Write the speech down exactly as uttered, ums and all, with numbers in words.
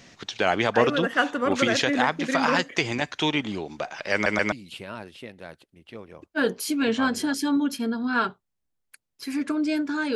كنت بتلعبيها برضو ايوه دخلت برضه وفي لعبت شات هناك قعدي دريم بوي. فقعدت هناك طول اليوم بقى يعني انا 以前还是现在？你舅舅呃，基本上像像目前的话，其实中间它有。